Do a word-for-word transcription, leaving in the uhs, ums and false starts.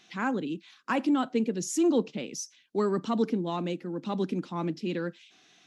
I cannot think of a single case where a Republican lawmaker, Republican commentator